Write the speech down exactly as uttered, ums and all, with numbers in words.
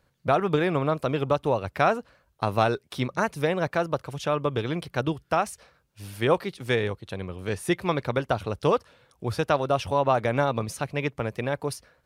באלבה ברלין אמנם תמיר בלאט הוא הרכז, אבל כמעט ואין רכז בהתקפות של אלבה ברלין, כי כדור טס, ויוקיץ' ויוקיץ' אני אומר, וסיקמה מקבל את ההחלטות, הוא עושה את העבודה השחורה בהגנה, במשחק נגד פנתינייקוס,